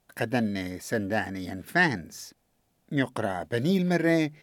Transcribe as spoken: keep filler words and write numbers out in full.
قدن سندانيا فانس يقرأ بني المرة